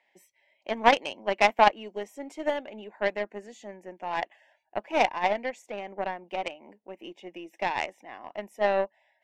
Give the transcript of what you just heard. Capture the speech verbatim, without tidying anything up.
enlightening. Like, I thought you listened to them and you heard their positions and thought, okay, I understand what I'm getting with each of these guys now. And so